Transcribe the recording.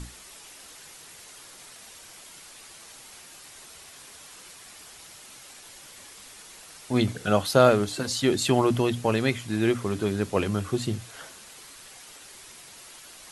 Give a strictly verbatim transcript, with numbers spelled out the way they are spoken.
Oui, alors ça, heu, ça si si on l'autorise pour les mecs, je suis désolé, il faut l'autoriser pour les meufs aussi.